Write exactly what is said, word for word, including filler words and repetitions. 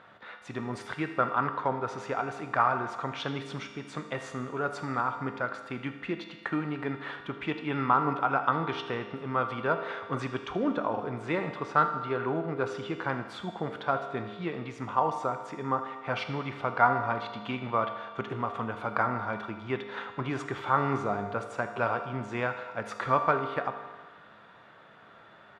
Sie demonstriert beim Ankommen, dass es ihr alles egal ist, kommt ständig zum Spät zum Essen oder zum Nachmittagstee, düpiert die Königin, düpiert ihren Mann und alle Angestellten immer wieder. Und sie betont auch in sehr interessanten Dialogen, dass sie hier keine Zukunft hat, denn hier in diesem Haus, sagt sie immer, herrscht nur die Vergangenheit, die Gegenwart wird immer von der Vergangenheit regiert. Und dieses Gefangensein, das zeigt Larraín sehr als körperliche Ab